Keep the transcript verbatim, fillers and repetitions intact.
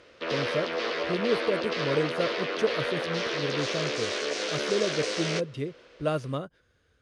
कंसात हेमिओस्टॅटिक मॉडेलचा उच्च असेसमेंट निर्देशांक असलेल्या व्यक्तींमध्ये प्लाझ्मा